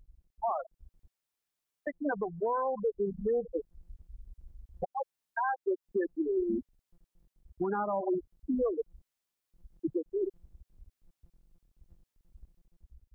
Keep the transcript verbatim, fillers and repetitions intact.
heart. Thinking of the world that we live in, what magic should be, we're not always feeling because